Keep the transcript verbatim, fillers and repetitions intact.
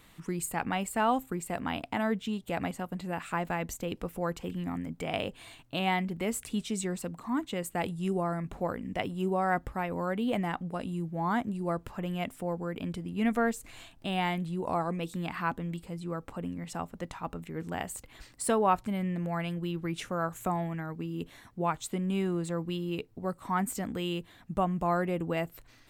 reset myself, reset my energy, get myself into that high vibe state before taking on the day. And this teaches your subconscious that you are important, that you are a priority, and that what you want, you are putting it forward into the universe, and you are making it happen because you are putting yourself at the top of your list. So often in the morning, we reach for our phone, or we watch the news, or we we're constantly bombarded with